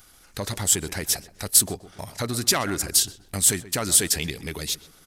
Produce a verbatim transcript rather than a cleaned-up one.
他他怕睡得太沉，他吃过啊，他都是假日才吃，让睡假日睡沉一点没关系。